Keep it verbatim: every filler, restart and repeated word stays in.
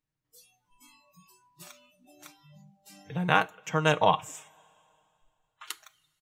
Did I not turn that off?